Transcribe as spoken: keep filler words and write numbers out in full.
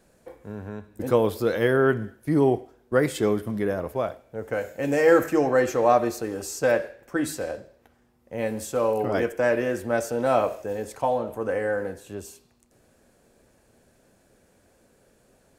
Mm-hmm. Because the air and fuel ratio is going to get out of whack. Okay. And the air fuel ratio obviously is set, preset. And so right. if that is messing up, then it's calling for the air and it's just